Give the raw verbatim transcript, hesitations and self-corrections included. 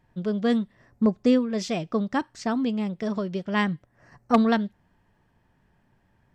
vân vân. Mục tiêu là sẽ cung cấp sáu mươi nghìn cơ hội việc làm. Ông Lâm